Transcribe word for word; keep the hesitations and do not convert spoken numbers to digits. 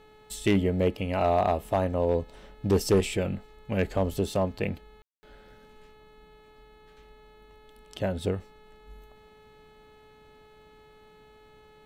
see you making a, a final decision when it comes to something. Cancer.